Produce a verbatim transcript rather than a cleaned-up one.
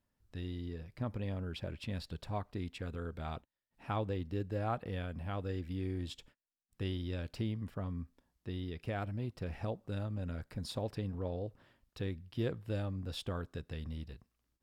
The company owners had a chance to talk to each other about how they did that and how they've used the uh, team from the academy to help them in a consulting role to give them the start that they needed.